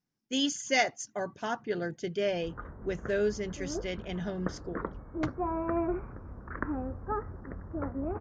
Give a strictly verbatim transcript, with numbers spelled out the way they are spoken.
These sets are popular today with those interested in homeschool.